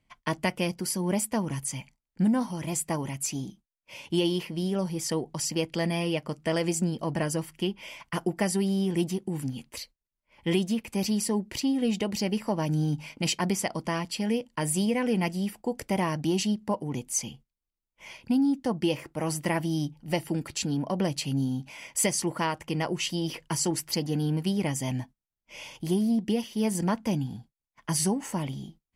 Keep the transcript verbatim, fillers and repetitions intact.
A také tu jsou restaurace. Mnoho restaurací. Jejich výlohy jsou osvětlené jako televizní obrazovky a ukazují lidi uvnitř. Lidi, kteří jsou příliš dobře vychovaní, než aby se otáčeli a zírali na dívku, která běží po ulici. Není to běh pro zdraví ve funkčním oblečení, se sluchátky na uších a soustředěným výrazem. Její běh je zmatený a zoufalý,